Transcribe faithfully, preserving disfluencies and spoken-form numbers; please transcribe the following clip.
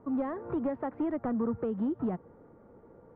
Tiga saksi rekan buruh Peggy, ya.